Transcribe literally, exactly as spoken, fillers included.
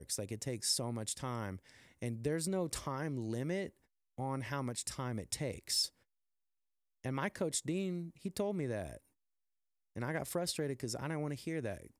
Like, it takes so much time, and there's no time limit on how much time it takes. And my coach, Dean, he told me that. And I got frustrated because I didn't want to hear that.